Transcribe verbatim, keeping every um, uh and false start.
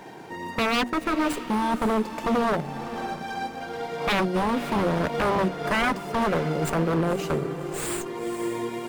However, it is evident clear. By your fear, only God feelings and emotions.